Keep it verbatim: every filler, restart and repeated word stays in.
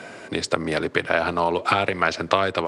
niistä mielipide. Ja hän on ollut äärimmäisen taitava